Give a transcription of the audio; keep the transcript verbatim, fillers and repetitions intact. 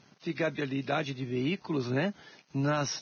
fiabilidade de veículos, né, nas